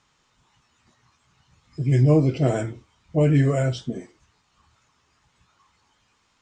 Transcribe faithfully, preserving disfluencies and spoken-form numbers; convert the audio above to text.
If you know the time, why do you ask me?